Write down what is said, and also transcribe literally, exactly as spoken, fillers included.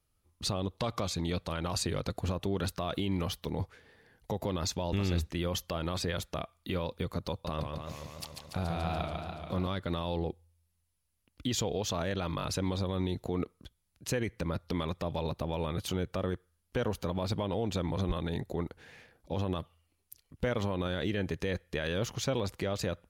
saanut takaisin jotain asioita, kun sä oot uudestaan innostunut kokonaisvaltaisesti mm. jostain asiasta, jo, joka tota, ää, on aikana ollut iso osa elämää semmoisella niin kuin selittämättömällä tavalla tavallaan, että sun ei tarvitse perustella, vaan se vaan on semmoisena niin kuin osana persoonaa ja identiteettiä. Ja joskus sellaisetkin asiat